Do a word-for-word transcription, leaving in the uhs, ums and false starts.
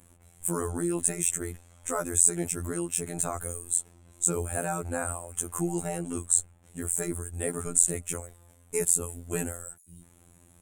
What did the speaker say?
For a real taste treat, try their signature grilled chicken tacos. So head out now to Cool Hand Luke's, your favorite neighborhood steak joint. It's a winner.